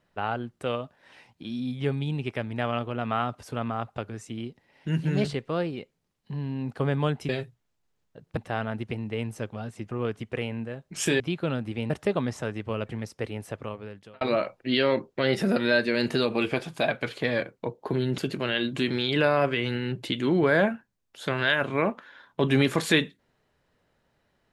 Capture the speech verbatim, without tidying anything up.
l'alto, gli omini che camminavano con la mappa, sulla mappa così. Mhm. Invece poi, mh, come molti Sì. diventa una dipendenza quasi, proprio ti prende. Sì. Dicono diventa. Per te com'è stata tipo la prima esperienza proprio del gioco? Allora, io ho iniziato relativamente dopo rispetto a te perché ho cominciato tipo nel duemilaventidue, se non erro, o duemila, forse